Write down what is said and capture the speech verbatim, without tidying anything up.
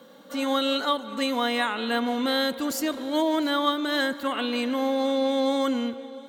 والأرض ويعلم ما تسرون وما تعلنون